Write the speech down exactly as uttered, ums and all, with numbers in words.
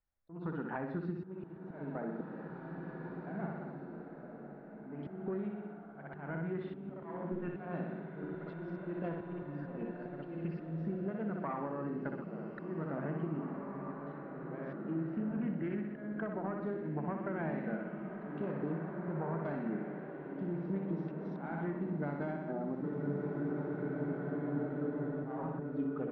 तुम सोचो ढाई सौ सीसी में कितनी सारी बाइक है ना, लेकिन कोई अठारह बी एच पी का पावर भी देता है, पच्चीस देता है, तीस देता है, एफिशिएंसी लगे ना पावर और इन सब ये बता है कि एसी में भी डेढ़ टन का बहुत बहुत तरह आएगा, ठीक है, डेढ़ टन के बहुत आएंगे, लेकिन इसमें किसकी स्टार रेटिंग ज़्यादा मतलब